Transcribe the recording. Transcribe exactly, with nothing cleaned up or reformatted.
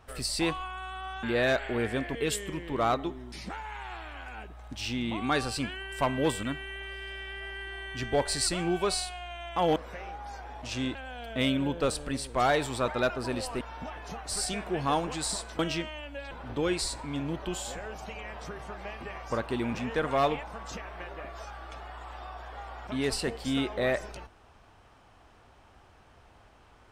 U F C, ele é o evento estruturado de, mais assim, famoso, né? De boxe sem luvas, aonde em lutas principais os atletas eles têm cinco rounds, onde dois minutos por aquele um de intervalo. E esse aqui é